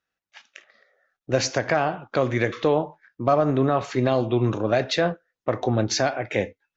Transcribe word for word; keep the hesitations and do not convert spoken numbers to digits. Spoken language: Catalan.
Destacar que el director va abandonar el final d'un rodatge per començar aquest.